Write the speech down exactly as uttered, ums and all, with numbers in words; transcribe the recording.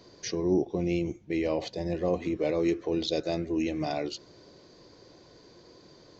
شروع کنیم به یافتن راهی برای پل زدن روی مرز.